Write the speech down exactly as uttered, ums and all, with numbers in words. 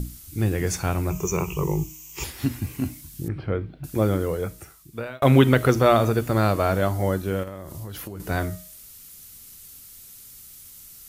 négy egész három lett az átlagom. Úgyhogy nagyon jól jött. De amúgy meg közben az egyetem elvárja, hogy, hogy full time